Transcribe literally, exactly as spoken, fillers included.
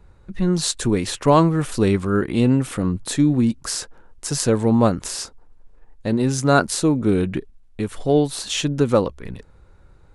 ripens to a stronger flavor in from two weeks to several months, and is not so good if holes should develop in it.